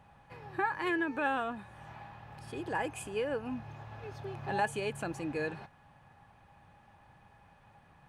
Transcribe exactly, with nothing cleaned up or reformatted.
Huh, Annabelle? She likes you. Unless you ate something good.